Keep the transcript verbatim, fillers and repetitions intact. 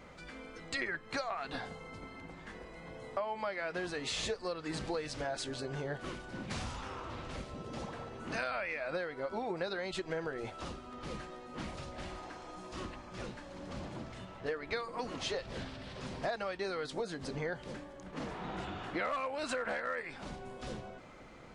Dear God! Oh my God, there's a shitload of these Blaze Masters in here. Oh yeah, there we go. Ooh, another ancient memory. There we go. Oh shit. I had no idea there was wizards in here. You're a wizard, Harry!